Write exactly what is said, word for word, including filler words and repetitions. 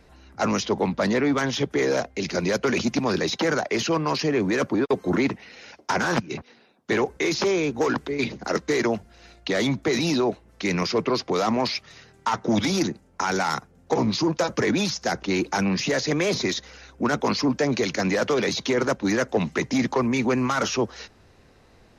a nuestro compañero Iván Cepeda, el candidato legítimo de la izquierda. Eso no se le hubiera podido ocurrir a nadie. Pero ese golpe artero que ha impedido que nosotros podamos acudir a la consulta prevista que anuncié hace meses, una consulta en que el candidato de la izquierda pudiera competir conmigo en marzo,